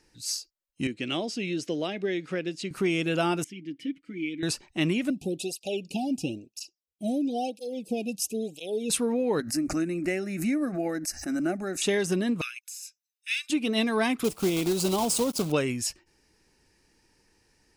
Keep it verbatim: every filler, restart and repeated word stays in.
You can also use the library credits you create at Odyssey to tip creators and even purchase paid content. Earn library credits through various rewards, including daily view rewards and the number of shares and invites. And you can interact with creators in all sorts of ways.